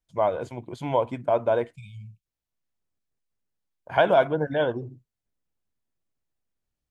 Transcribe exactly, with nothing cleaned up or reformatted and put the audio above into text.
بعد اسمه اسمه اكيد عدى عليك كتير. حلو، عجباني اللعبه دي.